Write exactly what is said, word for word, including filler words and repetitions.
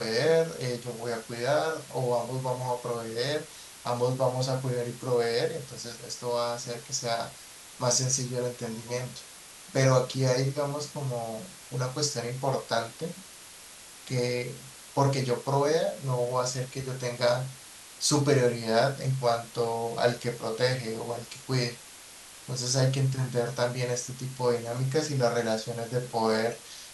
proveer, eh, yo voy a cuidar, o ambos vamos a proveer, ambos vamos a cuidar y proveer. Entonces esto va a hacer que sea más sencillo el entendimiento. Pero aquí hay, digamos, como una cuestión importante, que porque yo provea no va a hacer que yo tenga superioridad en cuanto al que protege o al que cuide. Entonces hay que entender también este tipo de dinámicas y las relaciones de poder